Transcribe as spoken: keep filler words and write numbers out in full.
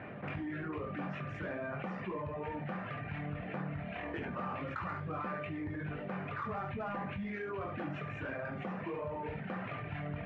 You would be successful. If I'm a crap like you, crap like you, I'd be successful.